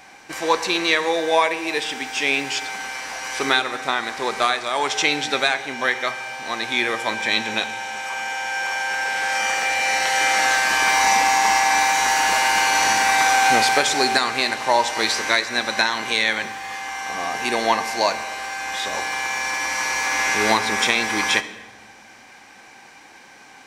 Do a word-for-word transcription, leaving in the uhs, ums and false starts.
fourteen year old water heater should be changed. It's a matter of time until it dies. I always change the vacuum breaker on the heater if I'm changing it. You know, especially down here in the crawl space, the guy's never down here and uh, he don't want to flood. So if we want some change, we change.